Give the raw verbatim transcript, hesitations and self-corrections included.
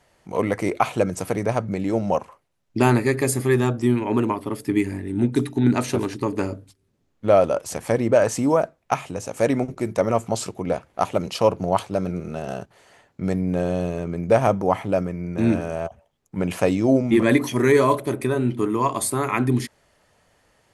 بقول لك ايه، احلى من سفاري دهب مليون مره. لا انا كده كده سفرية دهب دي عمري ما اعترفت بيها، يعني ممكن تكون من افشل سف... الانشطة في دهب. لا لا، سفاري بقى سيوه احلى سفاري ممكن تعملها في مصر كلها، احلى من شرم واحلى من آه، من آه، من دهب، واحلى من امم. آه، من الفيوم. يبقى ليك حرية اكتر كده، انتوا اللي هو اصلا عندي مشكلة